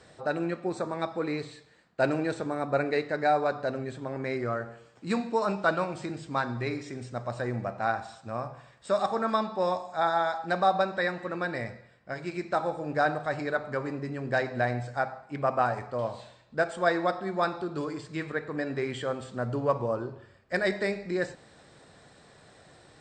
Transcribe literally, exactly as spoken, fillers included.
Tanong nyo po sa mga polis, tanong nyo sa mga barangay kagawad, tanong nyo sa mga mayor. Yung po ang tanong since Monday, since napasa yung batas. No? So ako naman po, uh, nababantayan ko naman eh. Nakikita ko kung gaano kahirap gawin din yung guidelines at ibaba ito. That's why what we want to do is give recommendations na doable. And I think this